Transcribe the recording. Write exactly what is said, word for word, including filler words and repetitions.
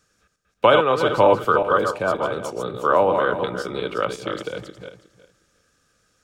Biden also called for a price cap on insulin for all Americans in the address Tuesday.